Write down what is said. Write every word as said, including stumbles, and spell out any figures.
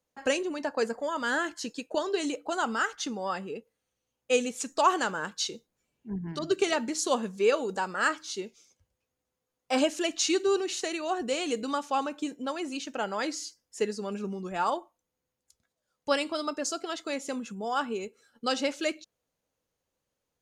aprende muita coisa com a Marty, que quando, ele, quando a Marty morre, ele se torna a Marty. Uhum. Tudo que ele absorveu da Marty é refletido no exterior dele, de uma forma que não existe pra nós, seres humanos do mundo real. Porém, quando uma pessoa que nós conhecemos morre, nós refletimos